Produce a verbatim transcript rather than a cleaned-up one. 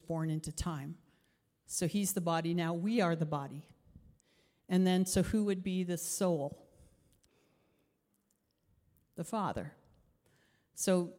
born into time. So he's the body. Now we are the body. And then, so who would be the soul? The Father. So